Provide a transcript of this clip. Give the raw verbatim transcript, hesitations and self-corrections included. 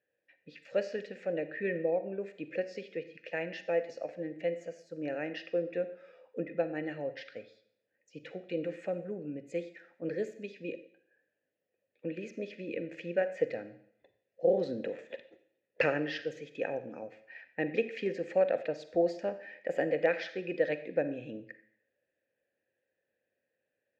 Mich fröstelte von der kühlen Morgenluft, die plötzlich durch die kleinen Spalt des offenen Fensters zu mir reinströmte und über meine Haut strich. Sie trug den Duft von Blumen mit sich und riss mich wie und ließ mich wie im Fieber zittern. Rosenduft. Panisch riss ich die Augen auf. Mein Blick fiel sofort auf das Poster, das an der Dachschräge direkt über mir hing.